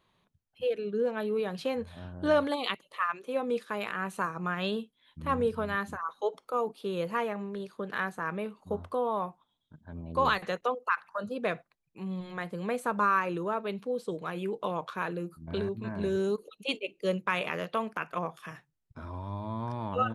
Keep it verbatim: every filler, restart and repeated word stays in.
เพศหรือเรื่องอายุ อย่างเช่น อเริ่มา แรกอาจจะถามที่ว่ามีใครอาสาไหม อืถ้ามีคนอาสาม ครบก็โอเค ถ้ายังมีคนอาสาไม่ครบก็ ทำไงดีอะ? ก็อาจจะต้องตัดคนที่แบบ อืม หมายถึงไม่สบาย หรือว่าเป็นผู้สูงอายุออกค่ะ หรือ หรือ หรืออา คนที่เด็กเกินไปอาจจะต้องตัดออกค่ะ อ๋อ ก็